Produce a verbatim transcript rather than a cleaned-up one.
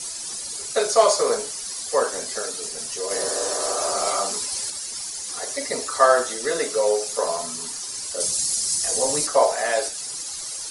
But it's also important in terms of enjoyment. Um, I think in cards you really go from the, what we call as